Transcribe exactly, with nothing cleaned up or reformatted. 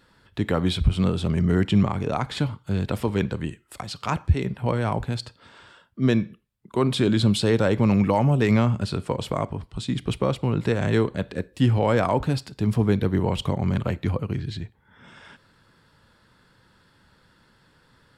Det gør vi så på sådan noget som emerging market aktier. Der forventer vi faktisk ret pænt høje afkast. Men grunden til, at jeg ligesom sagde, at der ikke var nogen lommer længere, altså for at svare på, præcis på spørgsmålet, det er jo, at, at de høje afkast, dem forventer vi også kommer med en rigtig høj risici.